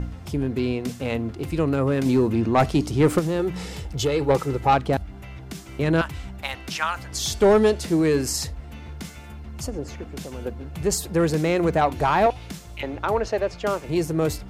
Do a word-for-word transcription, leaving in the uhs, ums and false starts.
human being, and if you don't know him, you will be lucky to hear from him. Jay, welcome to the podcast. Anna and Jonathan Stormont, who is, it says in scripture somewhere that this there is a man without guile, and I want to say that's Jonathan. He is the most